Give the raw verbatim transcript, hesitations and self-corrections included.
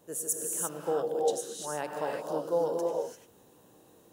This has become gold, which is why I call it blue gold.